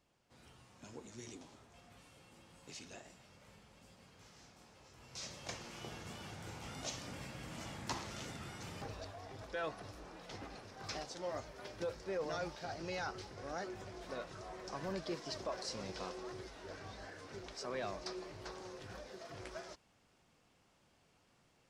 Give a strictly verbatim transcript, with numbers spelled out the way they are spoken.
And what you really want, if you let it. Bill. Yeah, tomorrow. Look, Bill. No right? cutting me up, all right? Look, I want to give this boxing a go. So we are.